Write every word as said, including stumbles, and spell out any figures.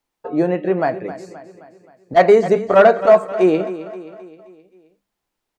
unitary matrix, that is the product of A